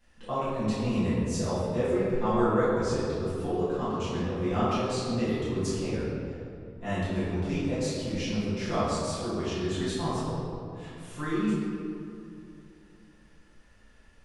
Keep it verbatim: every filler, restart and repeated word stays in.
ought to contain in itself every power requisite to the full accomplishment of the objects committed to its care, and to the complete execution of the trusts for which it is responsible, free